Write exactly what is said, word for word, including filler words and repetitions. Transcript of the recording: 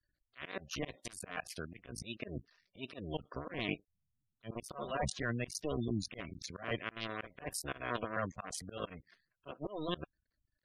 abject disaster because he can he can look great, and we saw last year, and they still lose games, right? I mean, like, that's not out of the realm possibility. But Will Levis,